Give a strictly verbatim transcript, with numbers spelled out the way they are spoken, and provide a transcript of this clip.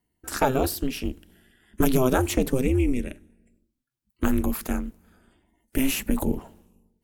خلاص میشین. مگه آدم چطوری میمیره؟ من گفتم بهش بگو